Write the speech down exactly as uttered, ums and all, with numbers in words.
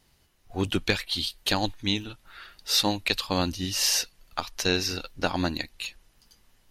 Route de Perquis, quarante mille cent quatre-vingt-dix Arthez-d'Armagnac